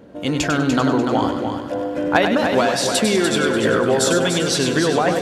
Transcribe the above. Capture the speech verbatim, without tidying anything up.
Intern number one. I had met Wes two years earlier while serving as his real-life